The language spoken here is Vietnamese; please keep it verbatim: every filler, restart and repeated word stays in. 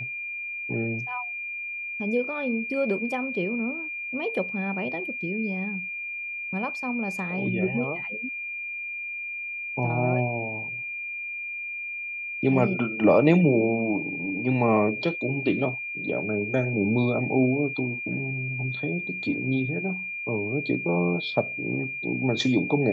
Ừ. Hình như có chưa được trăm triệu nữa, mấy chục hà, bảy tám chục triệu gì à, mà lắp xong là Ủa xài vậy được hả? nguyên ngày. Ồ. Trời ơi. Nhưng mà Ê, lỡ nếu mùa, nhưng mà chắc cũng không tiện đâu, dạo này đang mùa mưa âm u á, tôi cũng không thấy tiết kiệm như thế đó. Ừ, nó chỉ có sạch mà sử dụng công nghệ